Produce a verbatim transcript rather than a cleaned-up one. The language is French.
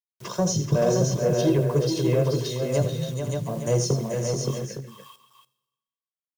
principale, c'est la ville côtière en Asie.